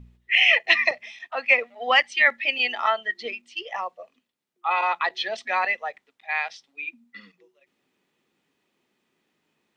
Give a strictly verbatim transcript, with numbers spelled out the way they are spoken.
Okay, what's your opinion on the J T album? Uh, I just got it like the past week.